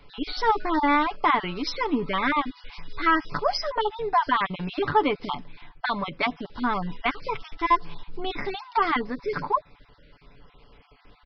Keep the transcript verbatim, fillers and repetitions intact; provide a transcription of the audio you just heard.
شاپرک برای شنیدن. پس خوش آمدین با برنامه خودتان. با مدت پانزده دقیقه میخوایم لحظات خوب